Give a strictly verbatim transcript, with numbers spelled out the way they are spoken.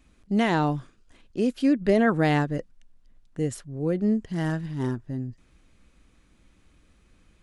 Now, if you'd been a rabbit, this wouldn't have happened.